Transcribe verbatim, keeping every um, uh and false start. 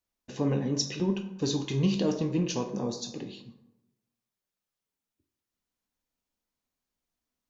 Der Formel eins Pilot versuchte nicht aus dem Windschatten auszubrechen.